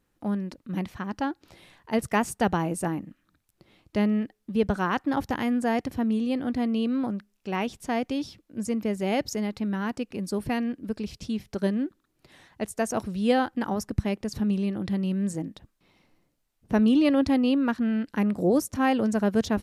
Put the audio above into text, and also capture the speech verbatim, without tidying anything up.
und mein Vater als Gast dabei sein. Denn wir beraten auf der einen Seite Familienunternehmen und gleichzeitig sind wir selbst in der Thematik insofern wirklich tief drin, als dass auch wir ein ausgeprägtes Familienunternehmen sind. Familienunternehmen machen einen Großteil unserer Wirtschaft